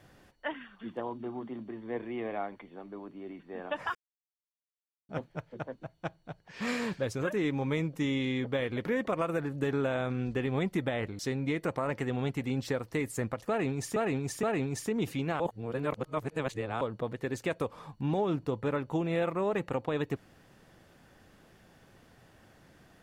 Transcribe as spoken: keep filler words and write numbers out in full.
Ci siamo bevuti il Brisbane River anche, ci siamo bevuti ieri sera. Beh, sono stati momenti belli. Prima di parlare del, del, dei momenti belli, se indietro a parlare anche dei momenti di incertezza, in particolare in, in, in, in semifinale avete rischiato molto per alcuni errori, però poi avete